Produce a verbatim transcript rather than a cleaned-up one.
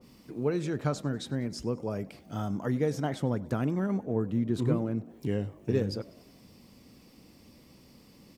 What does your customer experience look like? Um, are you guys an actual like dining room, or do you just mm-hmm. go in? Yeah, it yeah. is.